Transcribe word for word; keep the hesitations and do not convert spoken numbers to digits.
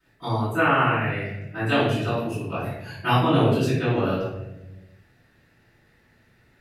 哦，在反正在我们学校图书馆，然后呢，我就是跟我的